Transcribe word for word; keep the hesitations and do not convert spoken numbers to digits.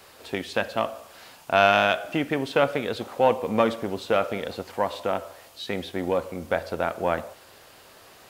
to set up. Uh, a few people surfing it as a quad, but most people surfing it as a thruster. Seems to be working better that way.